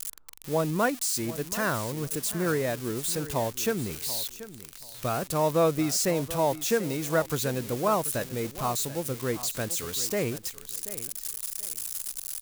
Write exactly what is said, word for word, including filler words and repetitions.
one might see the town with its myriad roofs and tall chimneys. But although these same tall chimneys represented the wealth that made possible the great Spencer estate,